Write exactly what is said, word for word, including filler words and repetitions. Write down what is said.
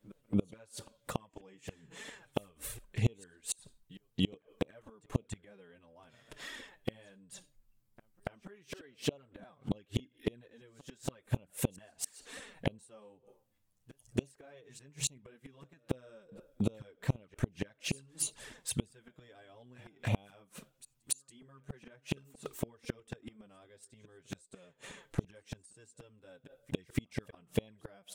the best compilation of hitters you'll ever put together in a lineup. And I'm pretty sure he shut him down. Like he, and, and it was just like kind of finesse. And so this guy is interesting. But if you look at the the kind of projections specifically, I only have steamer projections for Shota Imanaga. Steamer is just a projection system that they feature on Fangraphs.